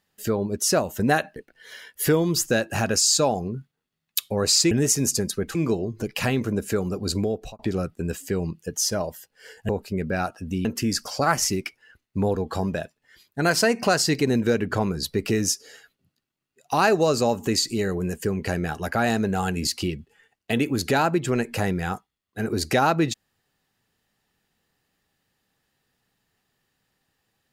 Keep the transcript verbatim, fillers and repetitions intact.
film itself. And that films that had a song or a scene, in this instance, were jingle that came from the film that was more popular than the film itself. I'm talking about the nineties classic Mortal Kombat. And I say classic in inverted commas because I was of this era when the film came out. Like, I am a nineties kid, and it was garbage when it came out, and it was garbage